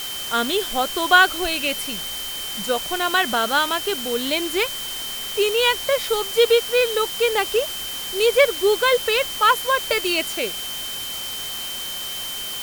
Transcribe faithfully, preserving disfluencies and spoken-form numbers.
আমি হতবাক হয়ে গেছি যখন আমার বাবা আমাকে বললেন যে তিনি একটা সবজি বিক্রির লোককে নাকি নিজের গুগল পের পাসওয়ার্ডটা দিয়েছে।